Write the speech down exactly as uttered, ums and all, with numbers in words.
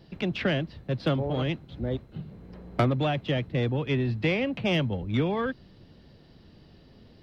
and Trent at some Four. point Snake. on the blackjack table. It is Dan Campbell. Your